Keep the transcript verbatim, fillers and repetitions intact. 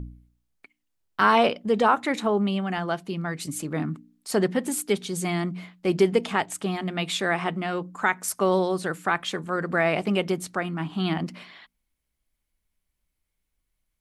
I, the doctor told me when I left the emergency room, so they put the stitches in, they did the CAT scan to make sure I had no cracked skulls or fractured vertebrae. I think I did sprain my hand.